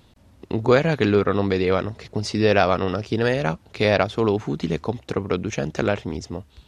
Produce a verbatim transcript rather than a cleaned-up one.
Guerra che loro non vedevano, che consideravano una chimera che era solo futile e controproducente all'armismo.